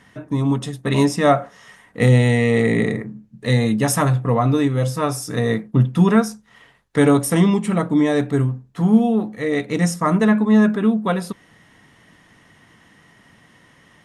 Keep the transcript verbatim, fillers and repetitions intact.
He tenido mucha experiencia, eh, eh, ya sabes, probando diversas eh, culturas, pero extraño mucho la comida de Perú. ¿Tú eh, eres fan de la comida de Perú? ¿Cuál es